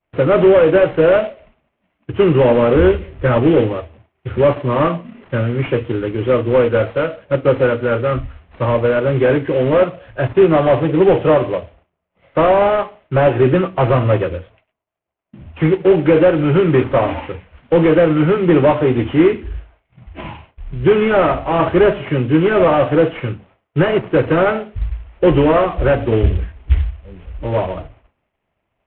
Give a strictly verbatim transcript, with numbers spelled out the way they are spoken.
Sənə dua edərsə, bütün duaları qəbul olar. İxlasla, səmimi şəkildə gözəl dua edərsə, hətta tərəflərdən, sahabələrdən gəlir ki, onlar əsr namazını qılıb oturardılar. Ta məğribin azanına qədər. Çünki o qədər mühüm bir saatdır. O qədər mühüm bir vaxt idi ki, dünya, ahirət üçün, dünya və ahirət üçün nə istəsən, o dua rədd olunur. Allah'a.